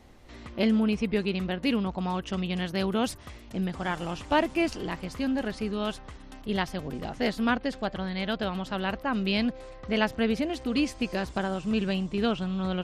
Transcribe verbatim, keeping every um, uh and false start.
El municipio quiere invertir uno coma ocho millones de euros en mejorar los parques, la gestión de residuos y la seguridad. Es martes cuatro de enero, te vamos a hablar también de las previsiones turísticas para dos mil veintidós en uno de los